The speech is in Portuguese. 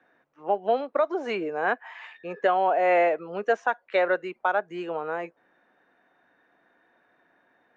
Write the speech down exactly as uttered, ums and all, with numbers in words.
Va vamos produzir, né. Então, é muito essa quebra de paradigma, né.